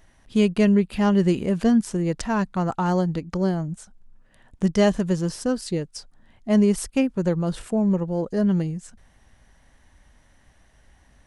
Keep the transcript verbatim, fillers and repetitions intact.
He again recounted the events of the attack on the island at Glenn's, the death of his associates, and the escape of their most formidable enemies.